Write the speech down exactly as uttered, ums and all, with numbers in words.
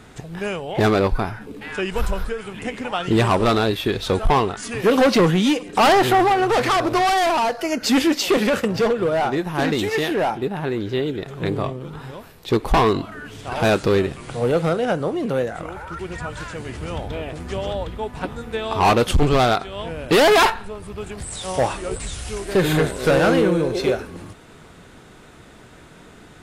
重两百多块。也好不到哪里去，手矿了。人口九十一，哎，双方人口差不多呀，这个局势确实很焦灼呀。离他还领先，离他还领先一点人口，就矿还要多一点。我觉得可能离他农民多一点吧。好的，冲出来了。哎呀！哇，这是怎样的一种勇气啊！